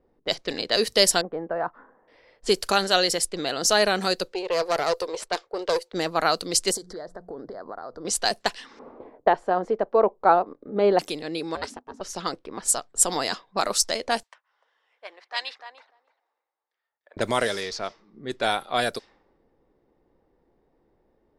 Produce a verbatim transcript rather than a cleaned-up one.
tehty niitä yhteishankintoja. Sitten kansallisesti meillä on sairaanhoitopiirien varautumista, kuntayhtymien varautumista ja sitten vielä sitä kuntien varautumista. Että tässä on sitä porukkaa meilläkin jo niin monessa tasossa hankkimassa samoja varusteita, että en yhtään yhtään yhtään. Entä Marja-Liisa, mitä ajatuksia?